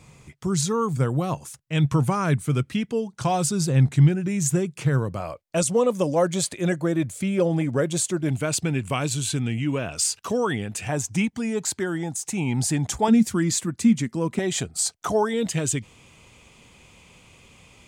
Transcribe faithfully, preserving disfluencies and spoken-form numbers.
preserve their wealth, and provide for the people, causes, and communities they care about. As one of the largest integrated fee-only registered investment advisors in the U S, Corient has deeply experienced teams in twenty-three strategic locations. Corient has a